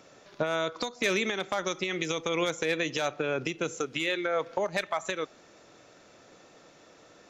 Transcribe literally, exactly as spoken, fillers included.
Këto kthjellime në fakt do të jenë bizotëruese edhe gjatë ditës së diel, por her pas here